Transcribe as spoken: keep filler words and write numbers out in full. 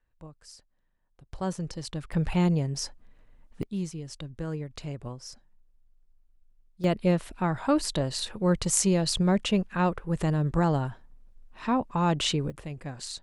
books, the pleasantest of companions, the easiest of billiard tables. Yet if our hostess were to see us marching out with an umbrella, how odd she would think us.